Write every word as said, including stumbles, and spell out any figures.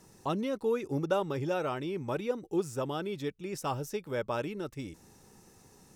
અન્ય કોઈ ઉમદા મહિલા રાણી મરિયમ ઉઝ ઝમાની જેટલી સાહસિક વેપારી નથી.